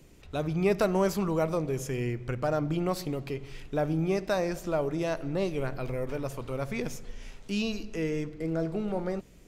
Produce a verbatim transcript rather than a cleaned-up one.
La viñeta no es un lugar donde se preparan vinos, sino que la viñeta es la orilla negra alrededor de las fotografías. Y eh, en algún momento